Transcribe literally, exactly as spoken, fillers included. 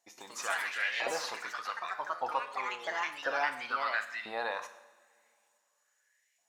esistenziale. Cioè, adesso che cosa fa? Ho fatto tre anni di arresti.